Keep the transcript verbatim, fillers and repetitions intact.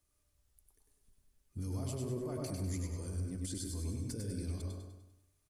Wyłażą robaki różowe, nieprzyzwoite i rod.